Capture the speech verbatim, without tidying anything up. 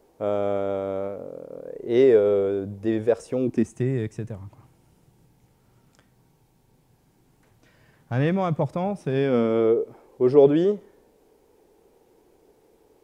euh, et euh, des versions testées, et cetera, quoi. Un élément important, c'est euh, aujourd'hui,